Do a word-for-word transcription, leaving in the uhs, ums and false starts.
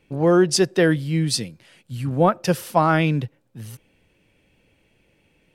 words that they're using. You want to find